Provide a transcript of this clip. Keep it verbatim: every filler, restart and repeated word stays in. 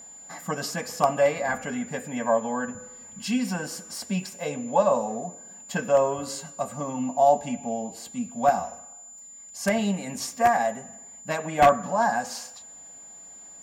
for the sixth Sunday after the Epiphany of our Lord, Jesus speaks a woe to those of whom all people speak well, saying instead that we are blessed